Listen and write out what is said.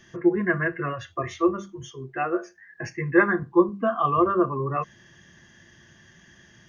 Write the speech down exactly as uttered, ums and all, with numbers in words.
que puguin emetre les persones consultades es tindran en compte a l'hora de valorar